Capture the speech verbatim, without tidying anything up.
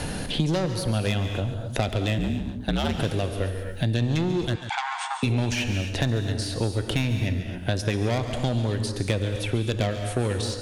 He loves Marianka, thought Helena, and I could love her, and a new and powerful emotion of tenderness overcame him as they walked homewards together through the dark forest.